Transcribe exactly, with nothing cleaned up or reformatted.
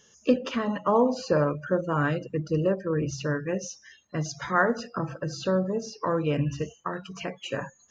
It can also provide a delivery service as part of a service-oriented architecture.